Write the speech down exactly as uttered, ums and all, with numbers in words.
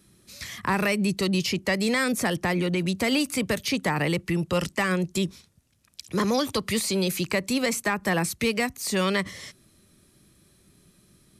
Al reddito di cittadinanza, al taglio dei vitalizi, per citare le più importanti. Ma molto più significativa è stata la spiegazione